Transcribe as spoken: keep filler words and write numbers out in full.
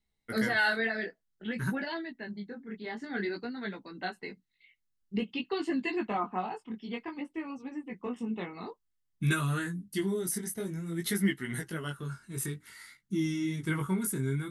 O Porque, sea, a ver, a ver, recuérdame tantito porque ya se me olvidó cuando me lo contaste. ¿De qué call center te trabajabas? Porque ya cambiaste dos veces de call center, ¿no? no, llevo, solo estaba en uno, de hecho es mi primer trabajo ese, y trabajamos en uno